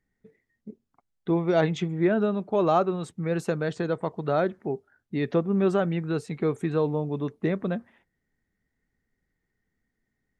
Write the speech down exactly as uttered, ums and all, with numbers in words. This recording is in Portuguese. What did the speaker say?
Tu, a gente vivia andando colado nos primeiros semestres aí da faculdade, pô. E todos os meus amigos, assim, que eu fiz ao longo do tempo, né?